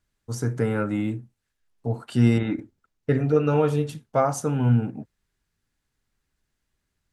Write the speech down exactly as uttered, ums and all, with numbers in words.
você tem ali, porque, querendo ou não, a gente passa, mano.